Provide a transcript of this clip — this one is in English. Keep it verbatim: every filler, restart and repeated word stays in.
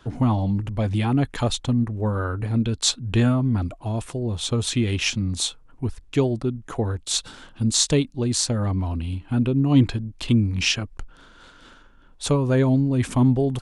overwhelmed by the unaccustomed word and its dim and awful associations with gilded courts and stately ceremony and anointed kingship. So they only fumbled